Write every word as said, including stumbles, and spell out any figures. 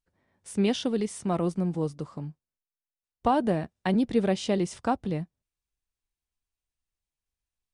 смешивались с морозным воздухом. Падая, они превращались в капли,